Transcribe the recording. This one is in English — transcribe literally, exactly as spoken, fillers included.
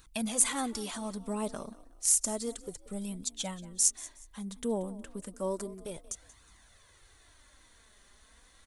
In his hand he held a bridle, studded with brilliant gems, and adorned with a golden bit.